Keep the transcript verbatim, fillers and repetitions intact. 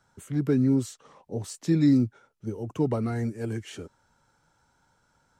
Filipe News of stealing the October ninth election.